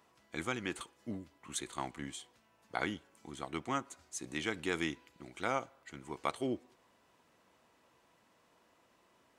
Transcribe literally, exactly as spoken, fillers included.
Elle va les mettre où, tous ces trains en plus? Bah oui, aux heures de pointe, c'est déjà gavé. Donc là, je ne vois pas trop.